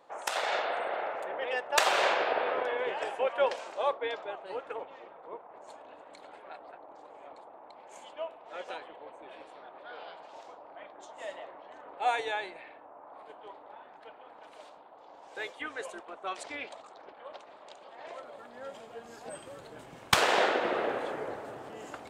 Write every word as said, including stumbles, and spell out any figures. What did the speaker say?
Foto. Hop, bien, foto. Aïe, aïe. Thank you, Mister Potowski.